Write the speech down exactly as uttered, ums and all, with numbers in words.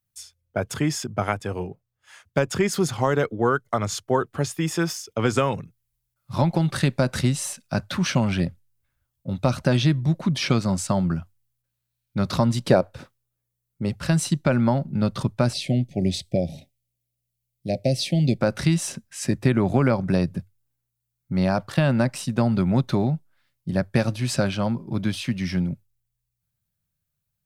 Patrice Baratereau. Patrice was hard at work on a sport prosthesis of his own. Rencontrer Patrice a tout changé. On partageait beaucoup de choses ensemble. Notre handicap, mais principalement notre passion pour le sport. La passion de Patrice, c'était le rollerblade. Mais après un accident de moto, il a perdu sa jambe au-dessus du genou.